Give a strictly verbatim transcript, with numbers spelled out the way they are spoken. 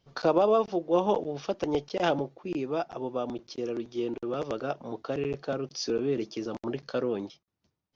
bakaba bavugwaho ubufatanyacyaha mu kwiba abo ba mukerarugendo bavaga mu karere ka Rutsiro berekeza muri Karongi